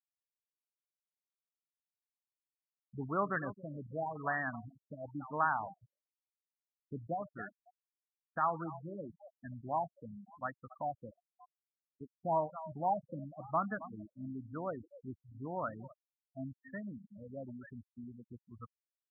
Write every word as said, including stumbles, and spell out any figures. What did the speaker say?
The wilderness and the dry land shall be glad. The desert shall rejoice and blossom like the prophet. It shall blossom abundantly and rejoice with joy and singing. Already you can see that this was a